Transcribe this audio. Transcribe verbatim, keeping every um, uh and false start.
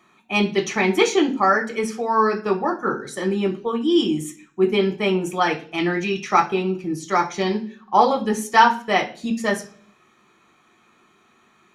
And the transition part is for the workers and the employees within things like energy, trucking, construction, all of the stuff that keeps us